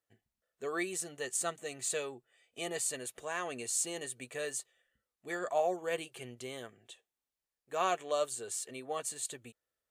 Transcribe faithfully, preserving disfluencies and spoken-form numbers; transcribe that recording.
The reason that something so innocent as plowing is sin is because we're already condemned. God loves us, and He wants us to be